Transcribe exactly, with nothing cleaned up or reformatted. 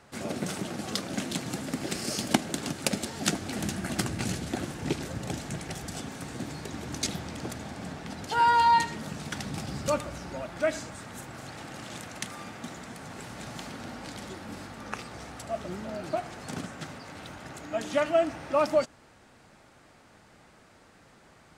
Ladies and gentlemen, last watch.